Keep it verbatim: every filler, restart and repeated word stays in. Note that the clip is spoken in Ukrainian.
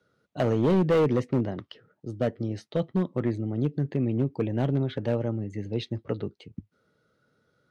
Але є ідеї для сніданків, здатні істотно урізноманітнити меню кулінарними шедеврами зі звичних продуктів.